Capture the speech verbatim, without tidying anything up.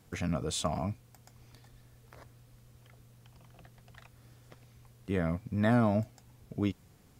version of the song. You know, now we